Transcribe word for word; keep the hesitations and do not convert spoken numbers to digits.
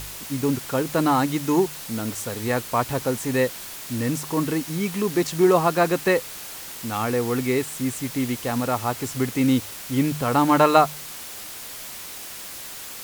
ಇದೊಂದ್ ಕಳ್ತನ ಆಗಿದ್ದು ನಂಗ್ ಸರ್ಯಾಗ್ ಪಾಠ ಕಲ್ಸಿದೆ. ನೆನ್ಸ್ಕೊಂಡ್ರೆ ಈಗ್ಲೂ ಬೆಚ್ಚ ಬೀಳೋ ಹಾಗಾಗತ್ತೆ. ನಾಳೆ ಒಳ್ಗೆ C C T V camera ಹಾಕಿಸ್ಬಿಡ್ತೀನಿ, ಇನ್ ತಡ ಮಾಡಲ್ಲ.